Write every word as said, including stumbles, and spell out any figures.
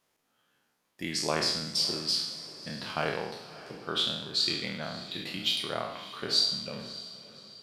These licenses entitled the person receiving them to teach throughout Christendom.